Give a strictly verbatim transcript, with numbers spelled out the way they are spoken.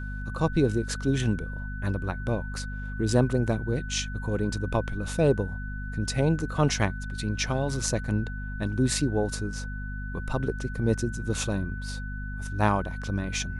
a copy of the Exclusion Bill, and a black box, resembling that which, according to the popular fable, contained the contract between Charles the Second and Lucy Walters, were publicly committed to the flames with loud acclamation.